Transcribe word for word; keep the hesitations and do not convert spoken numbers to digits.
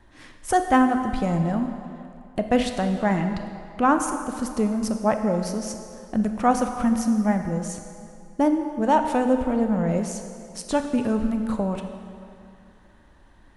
Sat down at the piano, a Bechstein grand, glanced at the festoons of white roses and the cross of crimson ramblers, then, without further preliminaries, struck the opening chord.